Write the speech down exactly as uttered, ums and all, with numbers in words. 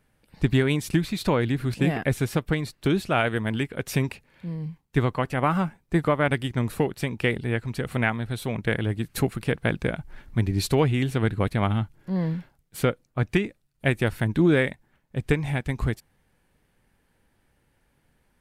Det bliver jo ens livshistorie lige pludselig. Ja. Altså så på ens dødsleje vil man ligge og tænke, mm. det var godt, jeg var her. Det kan godt være, at der gik nogle få ting galt, at jeg kom til at fornærme en person der, eller jeg gik to forkert valg der. Men i det store hele, så var det godt, jeg var her. Mm. Så, og det, at jeg fandt ud af, at den her, den kunne jeg